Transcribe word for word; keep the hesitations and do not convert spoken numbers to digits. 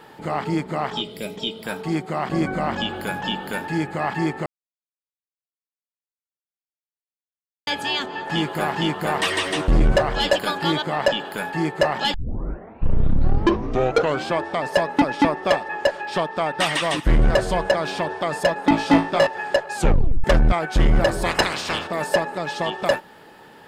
Kika, Kika, Kika, Kika, Kika, Kika, Kika, Kika. Kika, Kika, Kika, Kika, Kika. Boca, xota, solta, xota, xota das novinhas, soca, xota, soca, xota, sopetadinha, soca, xota, soca, xota.